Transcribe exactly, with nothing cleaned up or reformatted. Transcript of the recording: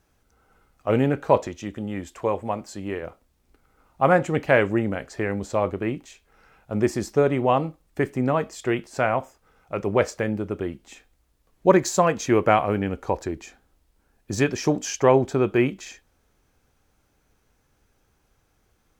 Owning a cottage you can use twelve months a year. I'm Andrew McKay of Remax here in Wasaga Beach, and this is thirty-one fifty-ninth Street South at the west end of the beach. What excites you about owning a cottage? Is it the short stroll to the beach?